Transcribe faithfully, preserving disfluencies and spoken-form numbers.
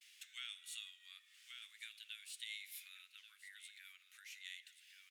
Well, so, uh, well, we got to know Steve uh, a number of years ago and appreciate